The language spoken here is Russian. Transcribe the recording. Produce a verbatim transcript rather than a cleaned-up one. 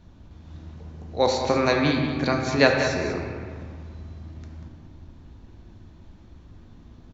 Останови трансляцию.